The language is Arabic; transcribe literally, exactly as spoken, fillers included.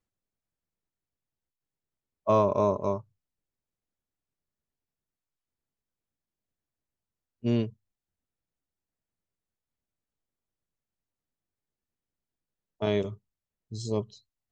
اه اه اه. امم. ايوه بالظبط.